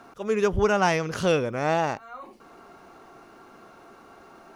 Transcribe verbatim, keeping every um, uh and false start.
ก็ไม่รู้จะพูดอะไรมันเขินนะ